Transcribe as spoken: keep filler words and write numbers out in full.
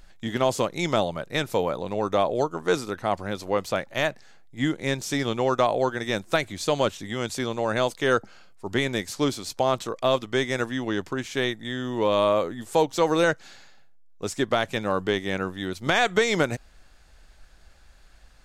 You can also email them at info at lenore dot org or visit their comprehensive website at U N C lenore dot org. And again, thank you so much to U N C Lenore Healthcare for being the exclusive sponsor of the big interview. We appreciate you, uh, you folks over there. Let's get back into our big interview. It's Matt Beaman.